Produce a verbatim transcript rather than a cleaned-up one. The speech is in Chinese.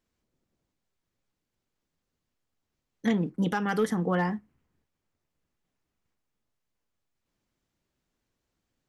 那你你爸妈都想过来？